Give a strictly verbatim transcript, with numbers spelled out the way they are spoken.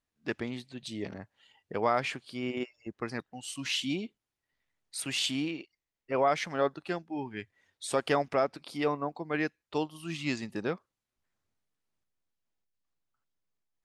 Depende do dia, né? Eu acho que, por exemplo, um sushi, sushi eu acho melhor do que hambúrguer. Só que é um prato que eu não comeria todos os dias, entendeu?